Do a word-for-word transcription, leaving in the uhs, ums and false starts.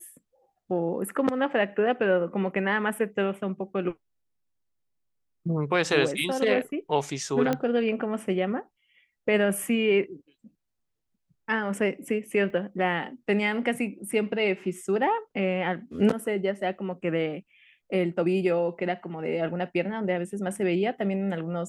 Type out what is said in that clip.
o es como una fractura, pero como que nada más se troza un poco el Mm, Puede ser hueso, algo esguince así. o No me fisura. acuerdo bien cómo se llama, pero sí, ah, o sea, sí, cierto. La, tenían casi siempre fisura, eh, al- no sé, ya sea como que de el tobillo o que era como de alguna pierna, donde a veces más se veía, también en algunos